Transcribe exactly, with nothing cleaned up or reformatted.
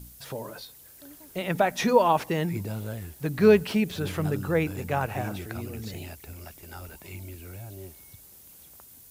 for us. In fact, too often, the good keeps us from the great that God has for you and me.